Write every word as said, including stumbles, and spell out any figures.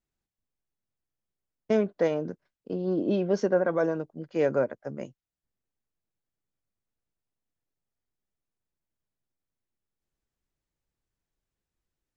Eu entendo. E, e você está trabalhando com o que agora também?